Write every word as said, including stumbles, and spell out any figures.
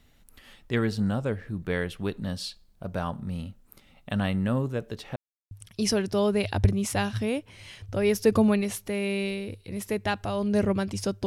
There is another who bears witness about me, and I know that the te- Y sobre todo de aprendizaje, todavía estoy como en este en esta etapa donde romantizo todo.